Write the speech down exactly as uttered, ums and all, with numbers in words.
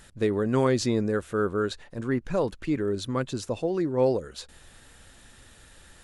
They were noisy in their fervors and repelled Peter as much as the holy rollers.